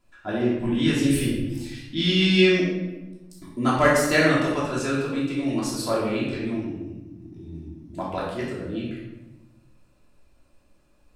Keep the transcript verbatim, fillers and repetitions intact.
ali polias, enfim. E na parte externa, na tampa traseira, também tem um acessório E M P, um, uma plaqueta da E M P.